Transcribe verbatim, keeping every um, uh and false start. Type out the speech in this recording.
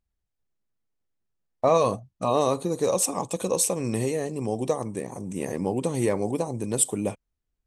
اه اه آه، كده كده اصلا اعتقد اصلا ان هي يعني موجوده عند عندي يعني موجوده هي موجوده عند الناس كلها.